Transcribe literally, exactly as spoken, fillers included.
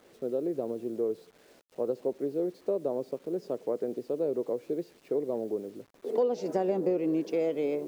მედალი დამაჯილდოეს სხვადასხვა პრიზებით და დამასახელეს საკვატენტისა და ევროკავშირის რჩეულ გამოგონებლად. სკოლაში ძალიან ბევრი ნიჭიერი